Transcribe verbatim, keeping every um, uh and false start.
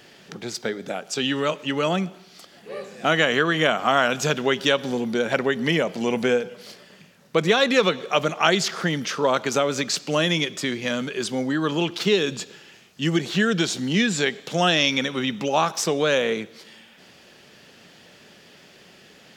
participate with that. So you will, you willing? Yes. Okay, here we go. All right, I just had to wake you up a little bit. I had to wake me up a little bit. But the idea of, a, of an ice cream truck, as I was explaining it to him, is when we were little kids, you would hear this music playing and it would be blocks away.